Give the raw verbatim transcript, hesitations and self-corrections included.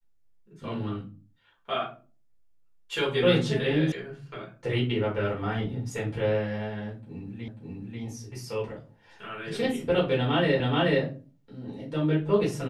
insomma. Mm. Fa- c'è Poi ovviamente c'è Inz- le... Vabbè, Trippi, vabbè, ormai sempre mm, lì, lì in- lì sopra. no, I le- Chelsea i- però bene o male, bene o male, mm, è da un bel po' che stanno